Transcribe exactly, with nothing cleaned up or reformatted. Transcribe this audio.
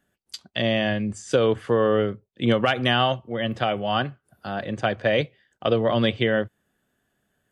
And so for, you know, right now we're in Taiwan, uh, in Taipei, although we're only here